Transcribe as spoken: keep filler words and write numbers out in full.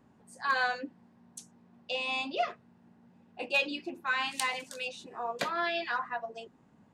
Um, and yeah, again, you can find that information online. I'll have a link